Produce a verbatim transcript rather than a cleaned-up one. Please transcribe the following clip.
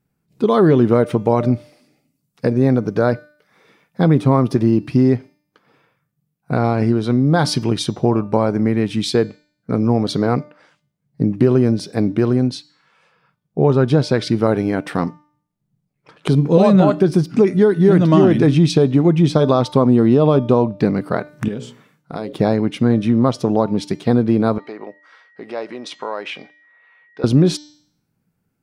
Did I really vote for Biden at the end of the day? How many times did he appear? Uh, he was massively supported by the media, as you said, an enormous amount, in billions and billions. Or was I just actually voting out Trump? Because well, you're, you're, you're as you said, you, what did you say last time? You're a yellow dog Democrat. Yes. Okay, which means you must have liked Mister Kennedy and other people who gave inspiration. Does Mister